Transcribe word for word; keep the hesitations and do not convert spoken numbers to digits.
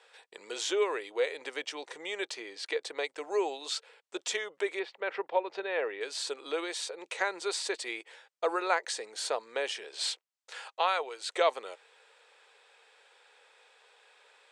In Missouri, where individual communities get to make the rules, the two biggest metropolitan areas, Saint Louis and Kansas City, are relaxing some measures. Iowa's governor